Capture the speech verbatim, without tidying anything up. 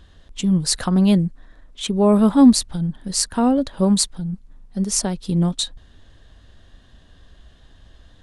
June was coming in. She wore her homespun, her scarlet homespun, and the Psyche knot.